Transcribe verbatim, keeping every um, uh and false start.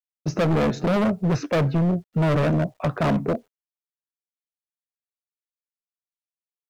Предоставляю слово господину Морено Окампо.